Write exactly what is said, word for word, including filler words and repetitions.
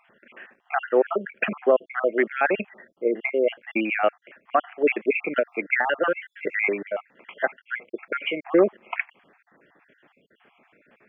Welcome everybody. It is the uh, monthly edition of The Gathering. It's a uh, discussion group.